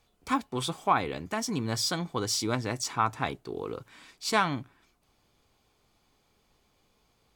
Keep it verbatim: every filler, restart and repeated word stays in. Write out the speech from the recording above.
他不是坏人，但是你们的生活的习惯实在差太多了。像